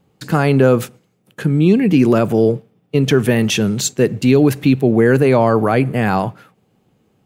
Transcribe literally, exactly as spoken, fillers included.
kind of community level interventions that deal with people where they are right now